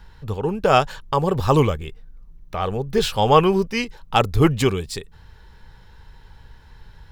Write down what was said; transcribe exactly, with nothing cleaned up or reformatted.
ধরনটা আমার ভালো লাগে। তার মধ্যে সমানুভূতি আর ধৈর্য রয়েছে।